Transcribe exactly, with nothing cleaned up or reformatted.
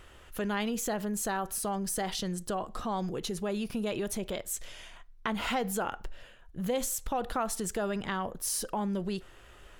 for ninety-seven south song sessions dot com, which is where you can get your tickets. And heads up, this podcast is going out on the week